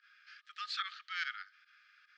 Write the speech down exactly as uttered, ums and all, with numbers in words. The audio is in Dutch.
dat dat zou gebeuren.